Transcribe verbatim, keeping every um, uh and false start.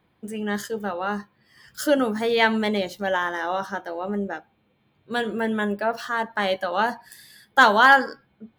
จริงๆนะคือแบบว่าคือหนูพยายาม manage เวลาแล้วอะค่ะแต่ว่ามันแบบมันมันมันก็พลาดไปแต่ว่าแต่ว่า